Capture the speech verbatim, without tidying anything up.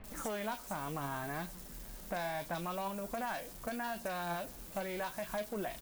เคยรักษามานะแต่แต่มาลองดูก็ได้ก็น่าจะสรีระคล้ายๆคุณแหละ